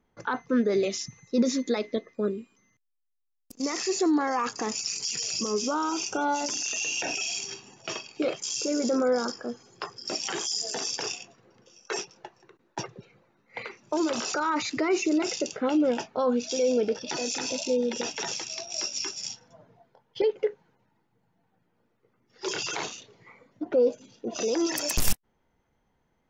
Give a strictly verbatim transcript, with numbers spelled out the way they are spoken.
up from the list. He doesn't like that one. Next is a maracas. Maracas. Here, play with the maracas. Oh my gosh, guys, he likes the camera. Oh, he's playing with it. He's starting to play with it. Shake the... Okay, he's playing with it.